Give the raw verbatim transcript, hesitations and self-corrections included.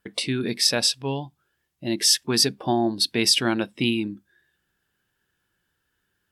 are two accessible and exquisite poems based around a theme